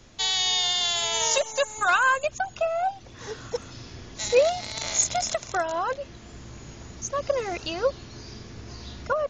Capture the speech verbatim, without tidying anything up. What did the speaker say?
It's just a frog. It's okay. See? It's just a frog. It's not going to hurt you. Go ahead.